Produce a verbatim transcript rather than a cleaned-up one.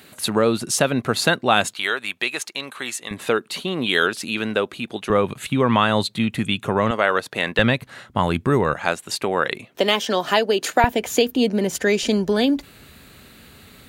It rose seven percent last year, the biggest increase in thirteen years, even though people drove fewer miles due to the coronavirus pandemic. Molly Brewer has the story. The National Highway Traffic Safety Administration blamed